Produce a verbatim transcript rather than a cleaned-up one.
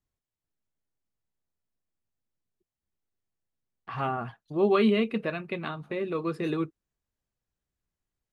हाँ, वो वही है कि धर्म के नाम पे लोगों से लूट।